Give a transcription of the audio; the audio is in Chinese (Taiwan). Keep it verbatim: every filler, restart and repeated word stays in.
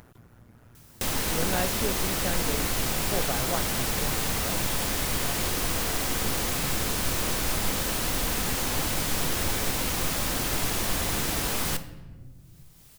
原来旧金山有破百万人口。